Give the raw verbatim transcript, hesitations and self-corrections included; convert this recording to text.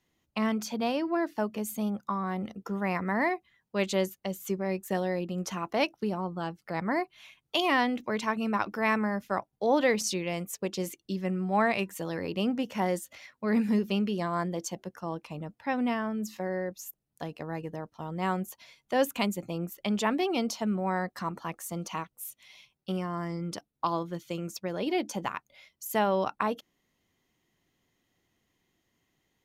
And today we're focusing on grammar, which is a super exhilarating topic. We all love grammar. And we're talking about grammar for older students, which is even more exhilarating because we're moving beyond the typical kind of pronouns, verbs, like irregular plural nouns, those kinds of things, and jumping into more complex syntax and all the things related to that. So I